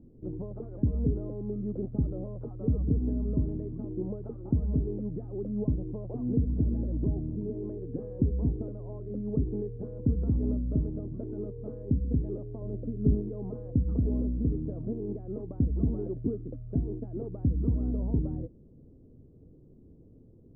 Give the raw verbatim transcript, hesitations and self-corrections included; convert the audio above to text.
Fuck, got that Nina on me, you can talk to her. Nigga pussy, I'm knowing that they talk too much. All that money you got, what you walking for? Nigga capped out and broke, he ain't made a dime. If you tryna argue, he wasting his time. Put dick in her stomach, I'm touching her spine. You checking her phone and shit, losing your mind. You wanna kill yourself, he ain't got nobody. No nigga pussy, they ain't shot nobody. Nobody, so whole body.